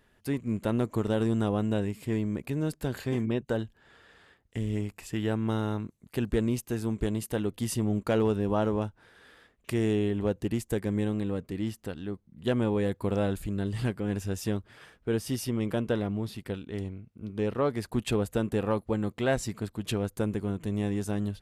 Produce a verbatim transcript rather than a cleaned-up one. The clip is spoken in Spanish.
Estoy intentando acordar de una banda de heavy metal, que no es tan heavy metal, eh, que se llama, que el pianista es un pianista loquísimo, un calvo de barba, que el baterista cambiaron el baterista. Lo- ya me voy a acordar al final de la conversación. Pero sí, sí, me encanta la música. Eh, de rock escucho bastante rock, bueno, clásico, escucho bastante cuando tenía diez años.